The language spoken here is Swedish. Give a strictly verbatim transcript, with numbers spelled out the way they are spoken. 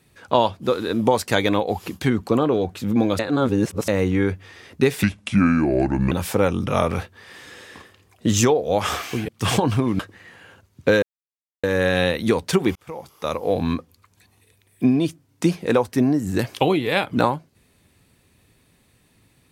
Ja, baskaggarna och pukorna då, och många vis är ju, det fick ju jag då mina föräldrar. Ja, eh, jag tror vi pratar om nittio eller åttionio. Oj, oh, yeah. Ja.